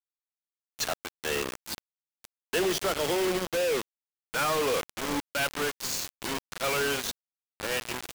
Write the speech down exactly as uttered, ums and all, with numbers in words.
tough days. Then we struck a whole new day. Now look, new fabrics, new colors, brand new